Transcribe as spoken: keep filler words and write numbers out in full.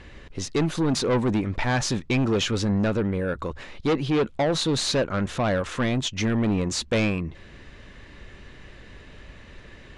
His influence over the impassive English was another miracle, yet he had also set on fire France, Germany, and Spain.